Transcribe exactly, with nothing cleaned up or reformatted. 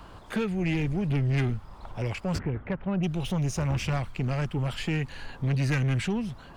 Que vouliez-vous de mieux ? Alors je pense que quatre-vingt-dix pour cent des salons chars qui m'arrêtent au marché me disaient la même chose.